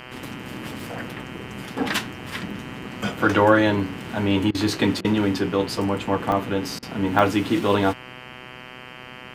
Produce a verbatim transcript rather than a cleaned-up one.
For Dorian, I mean, he's just continuing to build so much more confidence. I mean, how does he keep building on?